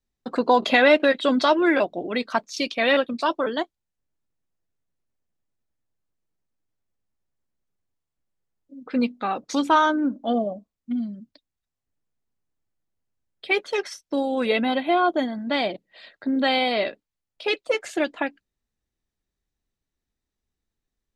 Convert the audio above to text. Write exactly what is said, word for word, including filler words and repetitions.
그거 계획을 좀 짜보려고. 우리 같이 계획을 좀 짜볼래? 그니까, 부산, 어, 음, 케이티엑스도 예매를 해야 되는데, 근데 케이티엑스를 탈,